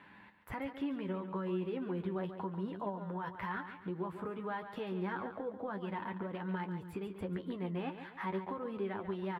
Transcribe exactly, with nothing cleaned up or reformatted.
Tariki mirongo iri mweri wa ikumi o mwaka niguo bururi wa Kenya ukungwagira andu aria manyitire itemi inene hari kuruirira wiya